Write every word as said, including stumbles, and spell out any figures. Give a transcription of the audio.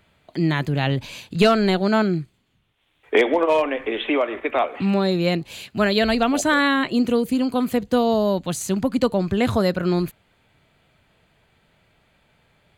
natural. Jon, egunon. Egunon, Estíbaliz, ¿qué tal? Muy bien. Bueno, Jon, hoy vamos a introducir un concepto pues un poquito complejo de pronunciar.